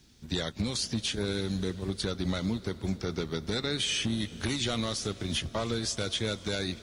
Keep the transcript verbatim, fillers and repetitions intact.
diagnostice evoluția din mai multe puncte de vedere și grija noastră principală este aceea de a-i